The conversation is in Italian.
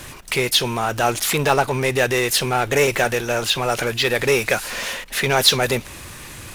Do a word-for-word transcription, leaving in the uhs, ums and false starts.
che insomma dal, fin dalla commedia de, insomma, greca, del, insomma, la tragedia greca, fino a, insomma, ai tempi